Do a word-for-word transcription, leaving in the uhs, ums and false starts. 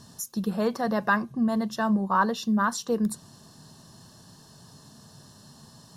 die Gehälter der Bankenmanager moralischen Maßstäben zu